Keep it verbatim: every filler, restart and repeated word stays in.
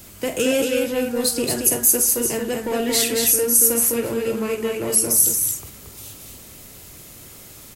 The air railway was the unsuccessful and the Polish vessels suffered only minor losses.